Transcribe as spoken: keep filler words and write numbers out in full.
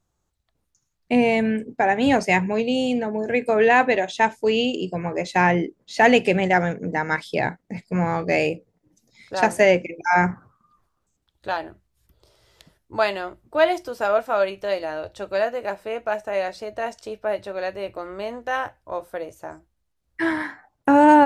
Em, para mí, o sea, es muy lindo, muy rico, bla, pero ya fui y como que ya, ya le quemé la, la magia. Es como, ok, ya sé Claro, de qué va. claro. Bueno, ¿cuál es tu sabor favorito de helado? ¿Chocolate, café, pasta de galletas, chispas de chocolate con menta o fresa?